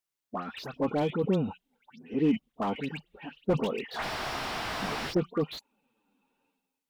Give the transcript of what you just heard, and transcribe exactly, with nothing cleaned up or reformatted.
माछा पकाएको त धेरै पाकेर फ्याक्क परेछ।